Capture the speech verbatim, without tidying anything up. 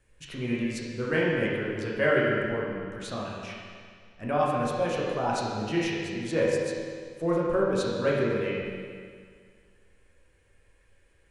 communities, the Rainmaker is a very important personage, and often a special class of magicians exists for the purpose of regulating